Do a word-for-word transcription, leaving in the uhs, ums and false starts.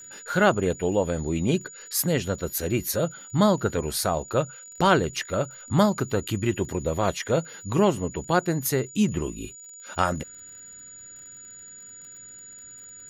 Храбрият оловен войник, снежната царица, малката русалка, палечка, малката кибритопродавачка, грозното патенце и други. А